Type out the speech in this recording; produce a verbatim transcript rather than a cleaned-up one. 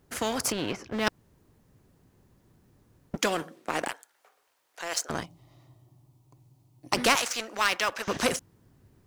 forties. Now, done by then, personally. I get if you, why don't people put